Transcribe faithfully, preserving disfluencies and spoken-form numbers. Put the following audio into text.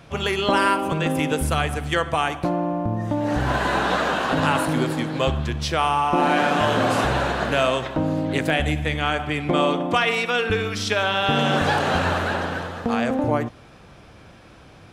openly laugh when they see the size of your bike. Ask you if you've mugged a child. No, if anything, I've been mugged by evolution. I have quite